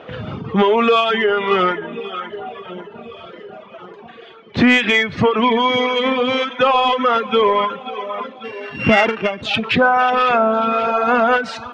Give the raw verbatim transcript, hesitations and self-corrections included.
مولاي من تیغی فرود آمد و فرقت شکست